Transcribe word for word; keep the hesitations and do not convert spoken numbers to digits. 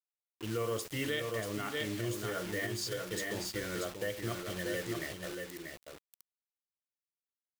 Il loro stile, il loro è una stile industrial dance che sconfina nella techno e nell'heavy metal.